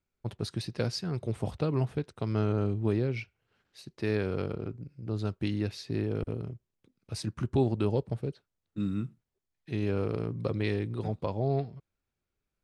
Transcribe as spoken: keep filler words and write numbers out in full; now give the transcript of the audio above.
parce que c'était assez inconfortable en fait comme euh, voyage. C'était euh, dans un pays assez, euh, bah, c'est le plus pauvre d'Europe en fait. Mhm. Et euh, bah, mes grands-parents